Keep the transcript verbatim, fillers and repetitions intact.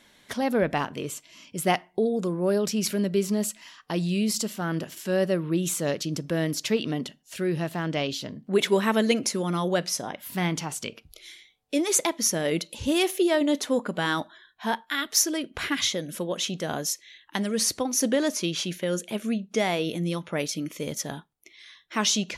Clever about this is that all the royalties from the business are used to fund further research into burns treatment through her foundation, which we'll have a link to on our website. Fantastic. In this episode, hear Fiona talk about her absolute passion for what she does and the responsibility she feels every day in the operating theatre. How she